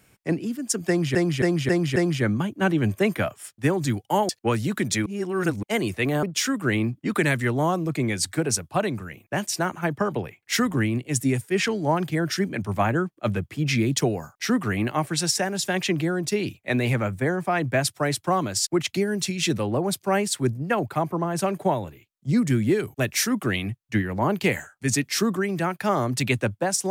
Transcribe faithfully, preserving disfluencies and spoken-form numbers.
and even some things, things, things, things, things you might not even think of. They'll do all while you can do anything else. With TruGreen, you can have your lawn looking as good as a putting green. That's not hyperbole. TruGreen is the official lawn care treatment provider of the P G A Tour. TruGreen offers a satisfaction guarantee, and they have a verified best price promise, which guarantees you the lowest price with no compromise on quality. You do you. Let TruGreen do your lawn care. Visit True Green dot com to get the best